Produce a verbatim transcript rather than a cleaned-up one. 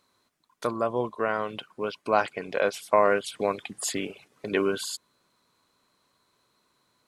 The level ground was blackened as far as one could see, and it was